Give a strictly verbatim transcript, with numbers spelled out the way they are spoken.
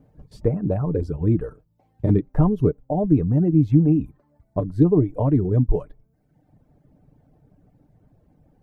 Stand out as a leader, and it comes with all the amenities you need. Auxiliary audio input,